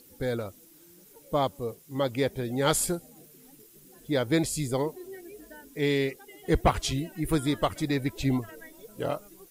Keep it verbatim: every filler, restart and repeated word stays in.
s'appelle Pape Maguette Niasse, qui a vingt-six ans et est parti. Il faisait partie des victimes. Yeah.